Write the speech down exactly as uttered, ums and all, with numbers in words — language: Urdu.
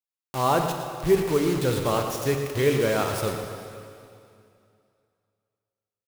آج پھر کوئی جذبات سے کھیل گیا اسد